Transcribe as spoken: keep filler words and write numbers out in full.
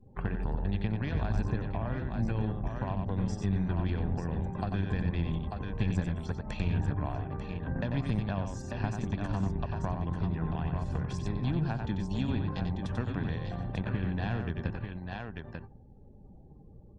critical, and you can realize that there are no problems in the real world other than maybe things that are like pain in the body. Everything else has to become a problem in your mind first. And you have to view it and interpret it and create a narrative that